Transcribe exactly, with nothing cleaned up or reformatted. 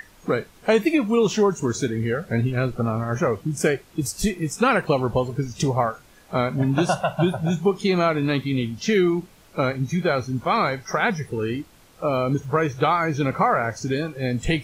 Right. I think if Will Shortz were sitting here, and he has been on our show, he'd say it's too, it's not a clever puzzle because it's too hard. Uh, I mean, this, this this book came out in nineteen eighty-two. Uh, in two thousand five, tragically, uh, Mister Price dies in a car accident and takes